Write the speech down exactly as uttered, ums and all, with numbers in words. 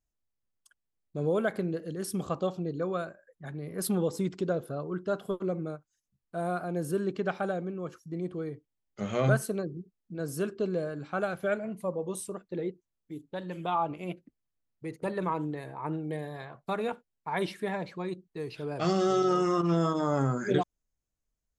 ما بقول لك ان الاسم خطفني، اللي هو يعني اسم بسيط كده، فقلت ادخل لما آه، انزل لي كده حلقة منه واشوف دنيته ايه. اها. بس نز- نزلت ال- الحلقة فعلا، فببص رحت لقيت بيتكلم بقى عن ايه. بيتكلم عن عن قرية عايش فيها شوية شباب. اه، عرفت.